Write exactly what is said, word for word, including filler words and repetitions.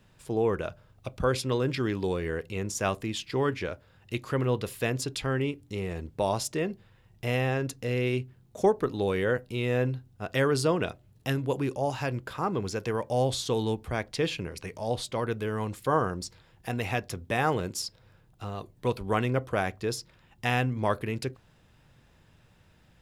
Florida, a personal injury lawyer in Southeast Georgia, a criminal defense attorney in Boston, and a corporate lawyer in uh, Arizona. And what we all had in common was that they were all solo practitioners. They all started their own firms, and they had to balance uh, both running a practice and marketing to